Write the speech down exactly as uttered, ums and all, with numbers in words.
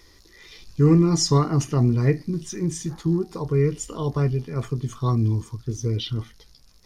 Jonas war erst am Leibniz-Institut, aber jetzt arbeitet er für die Fraunhofer Gesellschaft.